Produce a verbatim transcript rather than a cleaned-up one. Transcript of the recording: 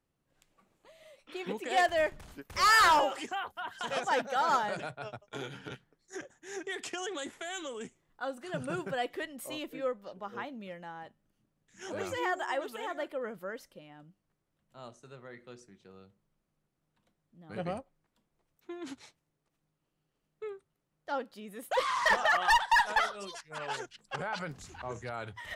Keep it okay. together. Ow! Oh my god. You're killing my family. I was gonna move, but I couldn't see if you were b behind me or not. I wish they had. I wish they had like a reverse cam. Oh, so they're very close to each other. No. Uh -huh. Oh Jesus. Uh -oh. What happened? Oh God.